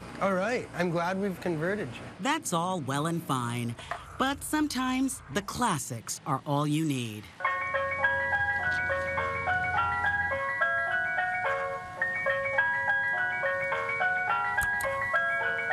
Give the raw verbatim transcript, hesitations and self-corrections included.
All right, I'm glad we've converted you. That's all well and fine, but sometimes the classics are all you need.